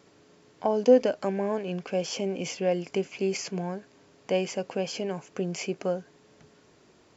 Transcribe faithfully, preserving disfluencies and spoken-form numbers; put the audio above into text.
although the amount in question is relatively small there is a question of principle